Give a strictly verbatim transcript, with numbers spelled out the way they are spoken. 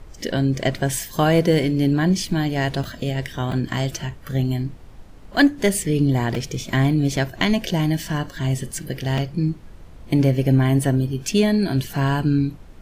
und etwas Freude in den manchmal ja doch eher grauen Alltag bringen. Und deswegen lade ich dich ein, mich auf eine kleine Farbreise zu begleiten, in der wir gemeinsam meditieren und Farben